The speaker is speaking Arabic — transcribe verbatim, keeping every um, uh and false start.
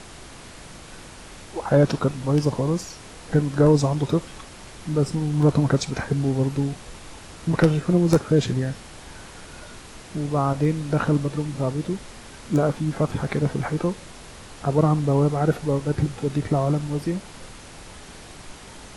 وحياته كانت بايظة خالص. كان متجوز عنده طفل بس مراته ما كانتش بتحبه برضه، ما كانش فيه نموذج فاشل يعني. وبعدين دخل البدروم بتاع بيته لقى فيه فتحة كده في الحيطة عبارة عن بوابة، عارف البوابات اللي بتوديك لعالم موازية؟